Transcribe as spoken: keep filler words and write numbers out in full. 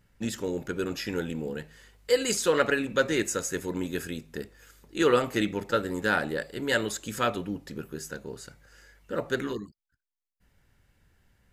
Disco con peperoncino e limone. E lì sono una prelibatezza ste formiche fritte. Io l'ho anche riportata in Italia e mi hanno schifato tutti per questa cosa. Però per loro